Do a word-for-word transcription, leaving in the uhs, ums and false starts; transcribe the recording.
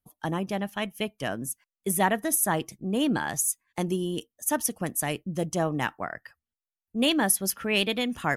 unidentified victims is that of the site NamUs and the subsequent site, The Doe Network. NamUs was created in part